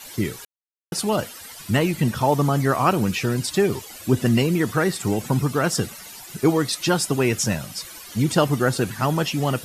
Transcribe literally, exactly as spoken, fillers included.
Q. Guess what? Now you can call them on your auto insurance too with the Name Your Price tool from Progressive. It works just the way it sounds. You tell Progressive how much you want to